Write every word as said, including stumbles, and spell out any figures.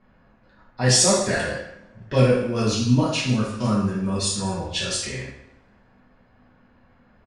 I sucked at it, but it was much more fun than most normal chess games.